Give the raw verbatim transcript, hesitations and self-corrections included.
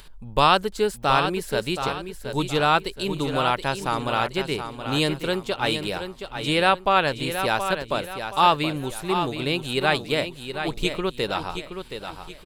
बाद इच सतारमीं सदी च गुजरात हिंदू मराठा सामराज्य दे नियंत्रण च आई गेआ, जेह्‌ड़ा भारत दी सियासत पर हावी मुस्लिम मुगलें गी र्हाइयै उट्ठी खड़ोते दा हा।